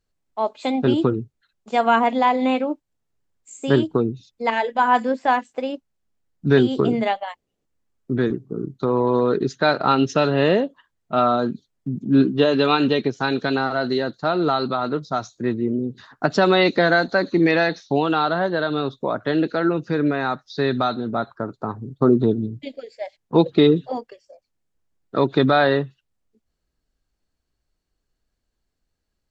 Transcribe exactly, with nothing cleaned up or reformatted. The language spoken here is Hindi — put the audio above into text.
ऑप्शन बी बिल्कुल जवाहरलाल नेहरू, सी बिल्कुल लाल बहादुर शास्त्री, डी बिल्कुल इंदिरा गांधी। बिल्कुल। तो इसका आंसर है अ, जय जवान जय किसान का नारा दिया था लाल बहादुर शास्त्री जी ने। अच्छा, मैं ये कह रहा था कि मेरा एक फोन आ रहा है, जरा मैं उसको अटेंड कर लूं, फिर मैं आपसे बाद में बात करता हूँ थोड़ी देर में। बिल्कुल sir. Okay. Okay sir. Okay bye.